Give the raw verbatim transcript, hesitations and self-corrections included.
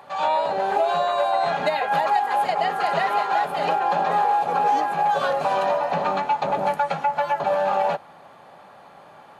There, that's, that's it, that's it, that's it, that's it.